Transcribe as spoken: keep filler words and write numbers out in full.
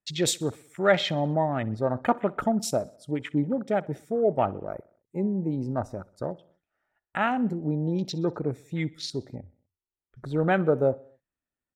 to just refresh our minds on a couple of concepts which we've looked at before, by the way, in these Masechtot, and we need to look at a few psukim. Because remember, the